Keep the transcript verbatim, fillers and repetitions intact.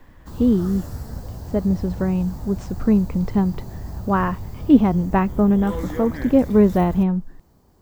He, said Missus Vrain, with supreme contempt. Why, he hadn't backbone enough for folks to get riz at him.